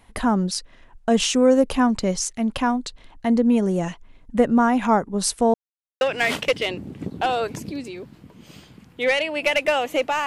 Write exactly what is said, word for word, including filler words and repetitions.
comes, assure the Countess and Count and Amelia that my heart was full in our kitchen. Oh, excuse you. You ready? We gotta go. Say bye.